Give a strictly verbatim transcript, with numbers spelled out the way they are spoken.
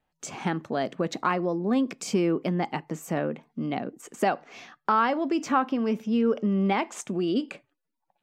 template, which I will link to in the episode notes. So I will be talking with you next week